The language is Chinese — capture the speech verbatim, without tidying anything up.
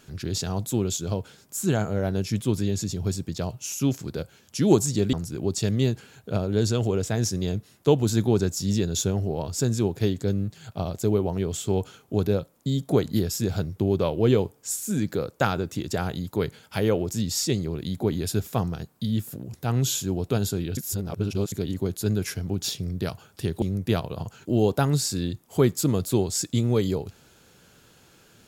感觉想要做的时候，自然而然的去做这件事情会是比较舒服的。举我自己的例子，我前面呃人生活了三十年，都不是过着极简的生活，甚至我可以跟呃这位网友说，我的衣柜也是很多的、哦，我有四个大的铁架衣柜，还有我自己现有的衣柜也是放满衣服。当时我断舍离的时候，不是说这个衣柜真的全部清掉，铁柜清掉了、哦。我当时会这么做，是因为有。